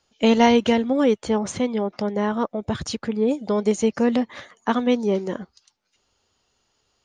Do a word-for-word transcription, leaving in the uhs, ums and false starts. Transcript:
Elle a également été enseignante en art, en particulier dans des écoles arméniennes.